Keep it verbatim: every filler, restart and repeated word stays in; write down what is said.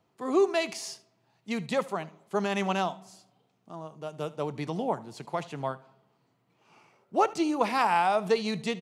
For who makes you different from anyone else? Well, that, that, that would be the Lord. It's a question mark. What do you have that you did